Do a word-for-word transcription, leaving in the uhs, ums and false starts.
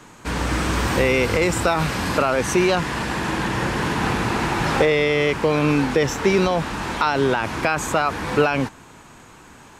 eh, esta travesía eh, con destino a la Casa Blanca.